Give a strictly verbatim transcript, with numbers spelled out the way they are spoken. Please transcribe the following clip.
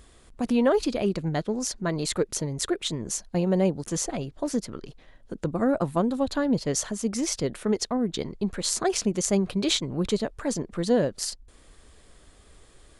By the united aid of medals, manuscripts and inscriptions, I am enabled to say, positively, that the borough of Vondervoort-Hymettus has existed from its origin in precisely the same condition which it at present preserves.